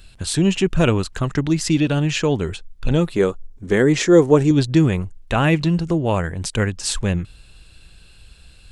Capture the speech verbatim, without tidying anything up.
As soon as Geppetto was comfortably seated on his shoulders, Pinocchio, very sure of what he was doing, dived into the water and started to swim.